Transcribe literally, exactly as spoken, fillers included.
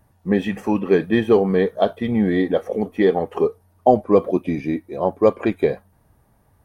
Mais il faudrait désormais atténuer la frontière entre emploi protégé et emploi précaire.